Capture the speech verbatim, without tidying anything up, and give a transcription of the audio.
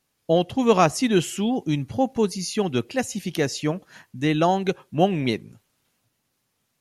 On trouvera ci-dessous une proposition de classification des langues hmong-mien.